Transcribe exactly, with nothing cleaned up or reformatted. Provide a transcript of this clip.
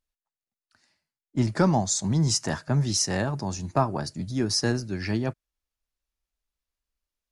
Il commence son ministère comme vicaire dans une paroisse du diocèse de Jayapura.